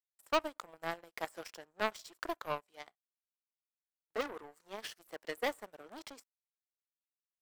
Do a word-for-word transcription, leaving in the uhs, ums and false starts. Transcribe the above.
Państwowej Komunalnej Kasy Oszczędności w Krakowie. Był również wiceprezesem Rolniczej